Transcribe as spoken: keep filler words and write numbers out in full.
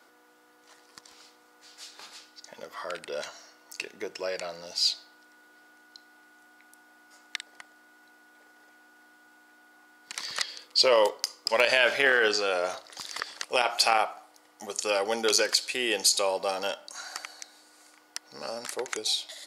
Kind of hard to get good light on this. So what I have here is a laptop with uh, Windows X P installed on it. Come on, focus.